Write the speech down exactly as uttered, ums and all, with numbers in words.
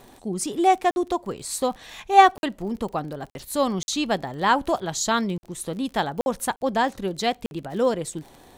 Scusi, le è accaduto questo? E a quel punto, quando la persona usciva dall'auto lasciando incustodita la borsa o altri oggetti di valore sul